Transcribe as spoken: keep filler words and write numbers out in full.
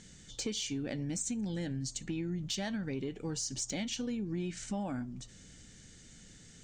tissue and missing limbs to be regenerated or substantially reformed.